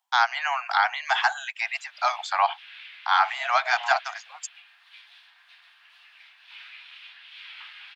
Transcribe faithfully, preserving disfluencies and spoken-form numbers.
عاملين عاملين محل كريتيف قوي بصراحه، عاملين الواجهه بتاعته.